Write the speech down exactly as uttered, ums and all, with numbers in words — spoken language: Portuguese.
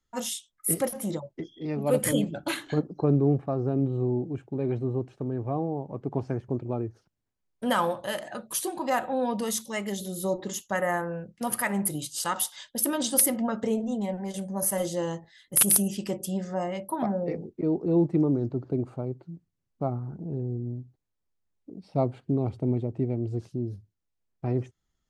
se partiram. E, e agora, quando, quando um faz anos, o, os colegas dos outros também vão, ou, ou tu consegues controlar isso? Não, uh, costumo convidar um ou dois colegas dos outros para hum, não ficarem tristes, sabes? Mas também lhes dou sempre uma prendinha, mesmo que não seja assim significativa. É Pá, como. eu, eu, eu ultimamente o que tenho feito, pá, hum, sabes que nós também já tivemos aqui, pá,